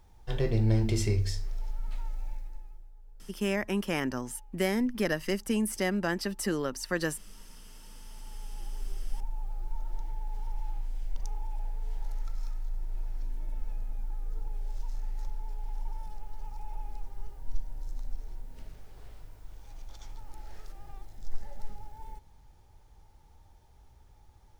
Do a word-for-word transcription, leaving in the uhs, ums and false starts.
one hundred ninety-six. Care and candles. Then get a fifteen stem bunch of tulips for just